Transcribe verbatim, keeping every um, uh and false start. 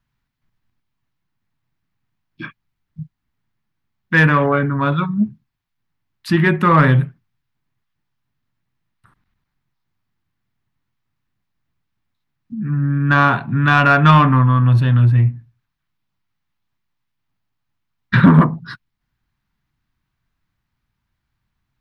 Pero bueno, más o menos. Sigue tú a ver. Na, Nara, no, no, no, no sé, no sé.